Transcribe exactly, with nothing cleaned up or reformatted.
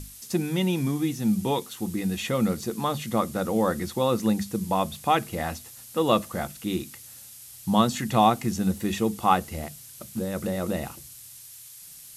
To many movies and books will be in the show notes at monster talk dot org, as well as links to Bob's podcast, The Lovecraft Geek. Monster Talk is an official podcast. Blah, blah, blah.